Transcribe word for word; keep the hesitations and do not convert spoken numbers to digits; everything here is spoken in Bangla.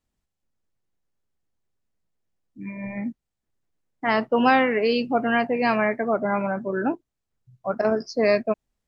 উম হ্যাঁ, তোমার এই ঘটনা থেকে আমার একটা ঘটনা মনে পড়লো। ওটা হচ্ছে